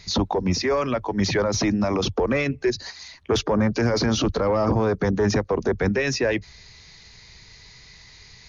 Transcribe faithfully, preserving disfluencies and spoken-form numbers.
su comisión, la comisión asigna a los ponentes, los ponentes hacen su trabajo dependencia por dependencia. Hay